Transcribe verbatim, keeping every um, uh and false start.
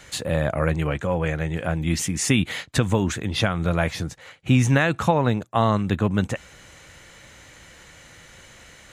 uh, or N U I Galway and, and U C C to vote in Shannon elections. He's now calling on the government to